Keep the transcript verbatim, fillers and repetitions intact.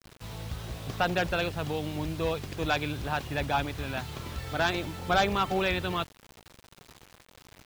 Standard talaga sa buong mundo. Ito lagi lahat ginagamit nila. Maraming, maraming mga kulay nito mga